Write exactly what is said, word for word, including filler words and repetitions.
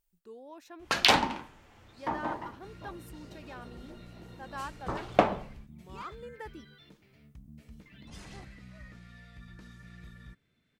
दोषं करोति। यदा अहं तं सूचयामि तदा तदर्थं मां निन्दति।